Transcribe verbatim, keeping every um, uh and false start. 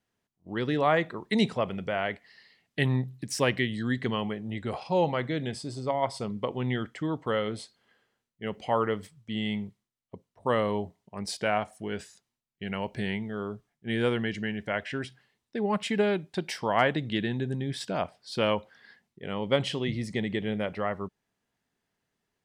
really like, or any club in the bag. And it's like a eureka moment and you go, oh my goodness, this is awesome. But when you're tour pros, you know, part of being a pro on staff with, you know, a Ping or any of the other major manufacturers, they want you to to try to get into the new stuff. So, you know, eventually he's going to get into that driver.